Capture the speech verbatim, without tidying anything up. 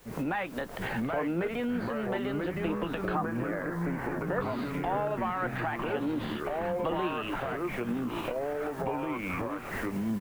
magnet for millions and millions of people to come here. First, all of our attractions believe.